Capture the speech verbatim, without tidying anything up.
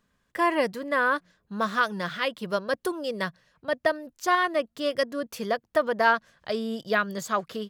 ꯀꯔ ꯑꯗꯨꯅ ꯃꯍꯥꯛꯅ ꯍꯥꯏꯈꯤꯕ ꯃꯇꯨꯡ ꯏꯟꯅ ꯃꯇꯝꯆꯥꯅ ꯀꯦꯛ ꯑꯗꯨ ꯊꯤꯜꯂꯛꯇꯕꯗ ꯑꯩ ꯌꯥꯝꯅ ꯁꯥꯎꯈꯤ꯫